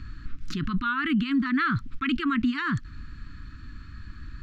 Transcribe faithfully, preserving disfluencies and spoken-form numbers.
எப்ப பாரு கேம் தானா? படிக்க மாட்டியா?